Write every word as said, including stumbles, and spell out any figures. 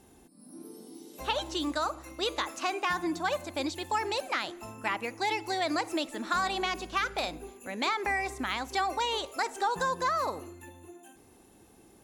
Hey, Jingle! We've got ten thousand toys to finish before midnight. Grab your glitter glue and let's make some holiday magic happen. Remember, smiles don't wait. Let's go, go, go!